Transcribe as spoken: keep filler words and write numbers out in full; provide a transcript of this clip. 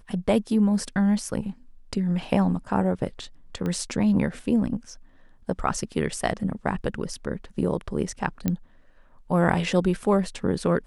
I beg you most earnestly, dear Mikhail Makarovich, to restrain your feelings, the prosecutor said in a rapid whisper to the old police captain, or I shall be forced to resort